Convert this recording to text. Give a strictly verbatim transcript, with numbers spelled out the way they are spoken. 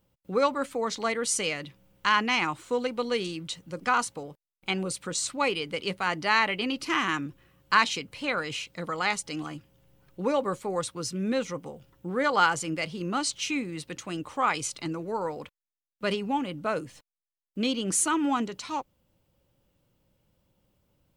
Wilberforce later said, "I now fully believed the gospel and was persuaded that if I died at any time, I should perish everlastingly." Wilberforce was miserable, realizing that he must choose between Christ and the world, but he wanted both. Needing someone to talk